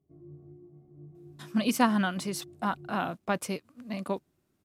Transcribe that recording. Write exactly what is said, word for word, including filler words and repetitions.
Mun isähän on siis äh, äh, paitsi niin kuin